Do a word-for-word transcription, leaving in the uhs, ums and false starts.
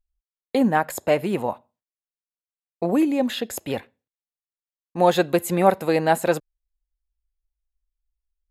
Инакс певиво. Уильям Шекспир. Может быть, мертвые нас разбудят.